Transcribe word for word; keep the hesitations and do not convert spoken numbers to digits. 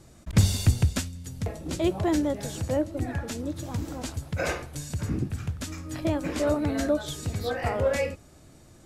Ik ben met de speuk en ik wil niet aan af. Ik ga zo een los met